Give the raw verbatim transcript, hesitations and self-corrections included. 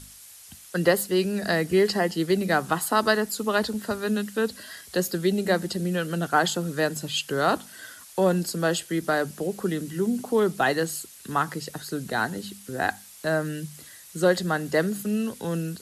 Und deswegen äh, gilt halt, je weniger Wasser bei der Zubereitung verwendet wird, desto weniger Vitamine und Mineralstoffe werden zerstört. Und zum Beispiel bei Brokkoli und Blumenkohl, beides mag ich absolut gar nicht, ähm, sollte man dämpfen und